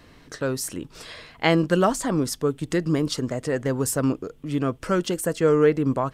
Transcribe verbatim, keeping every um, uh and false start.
closely. And the last time we spoke, you did mention that uh, there were some, you know, projects that you're already embarked.